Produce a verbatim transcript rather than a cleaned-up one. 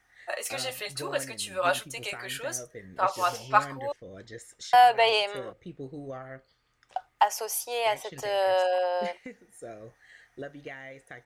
Est-ce que j'ai fait le tour? Est-ce que tu veux rajouter quelque chose par rapport à ton parcours? euh, ben, Associé à cette... Euh...